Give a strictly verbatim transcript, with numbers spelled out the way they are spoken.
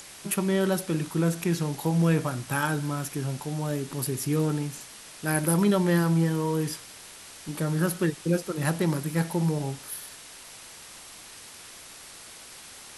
mucho miedo a las películas que son como de fantasmas, que son como de posesiones. La verdad a mí no me da miedo eso. En cambio esas películas con esa temática como